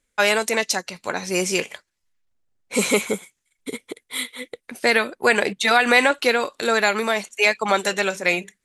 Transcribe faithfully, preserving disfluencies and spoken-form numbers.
Todavía no tiene achaques, por así decirlo. Pero bueno, yo al menos quiero lograr mi maestría como antes de los treinta.